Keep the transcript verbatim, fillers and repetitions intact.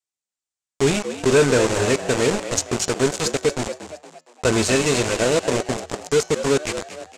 Avui podem veure directament les conseqüències d'aquest món, la misèria generada per la construcció especulativa.